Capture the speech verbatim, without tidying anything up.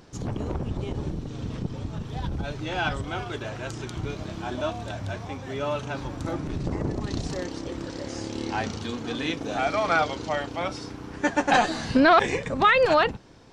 Uh, yeah, I remember that. That's a good. I love that. I think we all have a purpose. Everyone serves a purpose. I do believe that. I don't have a purpose. No, why not?